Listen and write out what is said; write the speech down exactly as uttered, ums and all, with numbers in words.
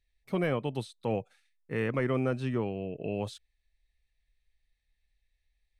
去年、一昨年と、えー、まあいろんな事業を